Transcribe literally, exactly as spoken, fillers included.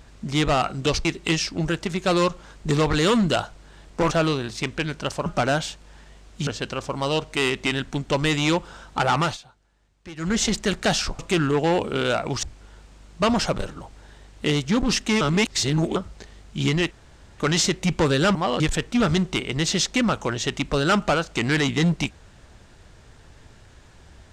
lleva dos, es un rectificador de doble onda, por eso del siempre en el transformador paras y ese transformador que tiene el punto medio a la masa, pero no es este el caso, que luego eh, vamos a verlo. Eh, yo busqué una mix en una y en el, con ese tipo de lámparas, y efectivamente en ese esquema con ese tipo de lámparas que no era idéntico